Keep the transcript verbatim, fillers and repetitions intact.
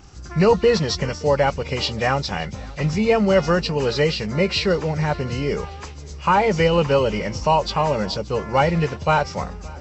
No business can afford application downtime, and VMware Virtualization makes sure it won't happen to you. High availability and fault tolerance are built right into the platform.